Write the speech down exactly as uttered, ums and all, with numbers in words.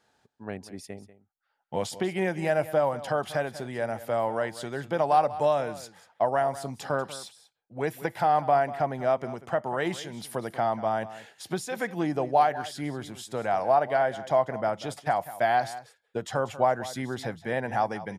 remains to be seen. Well, speaking of the N F L and Terps headed to the N F L, right? So there's been a lot of buzz around some Terps with the Combine coming up and with preparations for the Combine. Specifically, the wide receivers have stood out. A lot of guys are talking about just how fast the Terps wide receivers have been and how they've been